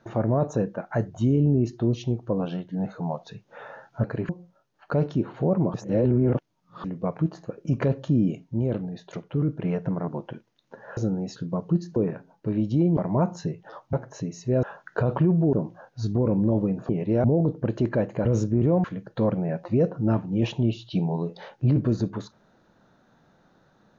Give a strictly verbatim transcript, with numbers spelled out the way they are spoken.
Информация – это отдельный источник положительных эмоций. В каких формах любопытство и какие нервные структуры при этом работают. Связанные с любопытством, поведение, информации, акции связаны, как любым сбором новой информации, могут протекать, как разберем рефлекторный ответ на внешние стимулы, либо запускать